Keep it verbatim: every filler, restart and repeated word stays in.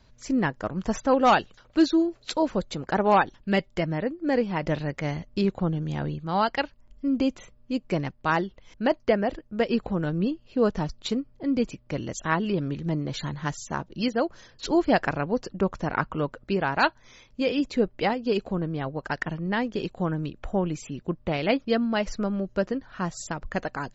ሲናገሩም ተስተውለዋል። ብዙ ጽሑፎችም ቀርበዋል። መደመርን መርህ ያደረገ ኢኮኖሚያዊ መዋቅር እንዴት ይገነባል? መደመር በኢኮኖሚ ህይወታችን እንዴት ይገለጻል? የሚል መነሻን ሀሳብ ይዘው ጽሑፍ ያቀረቡት ዶክተር አክሎግ ቢራራ የኢትዮጵያ የኢኮኖሚ አወቃቀርና የኢኮኖሚ ፖሊሲ ጉዳይ ላይ የማይስማሙበትን ሀሳብ ከጠቃቀ